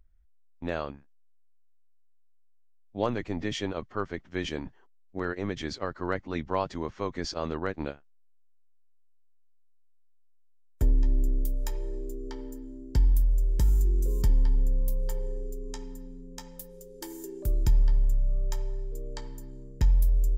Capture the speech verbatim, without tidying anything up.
Noun. one. The condition of perfect vision, where images are correctly brought to a focus on the retina.